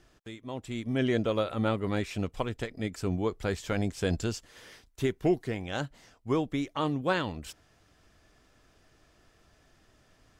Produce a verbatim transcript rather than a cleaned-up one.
The multi-million dollar amalgamation of polytechnics and workplace training centres, Te Pūkenga, will be unwound.